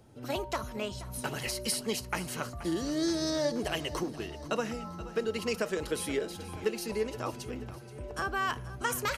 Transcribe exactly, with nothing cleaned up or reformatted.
Bringt doch nichts. Aber das ist nicht einfach irgendeine Kugel. Aber hey, wenn du dich nicht dafür interessierst, will ich sie dir nicht aufzwingen. Aber was macht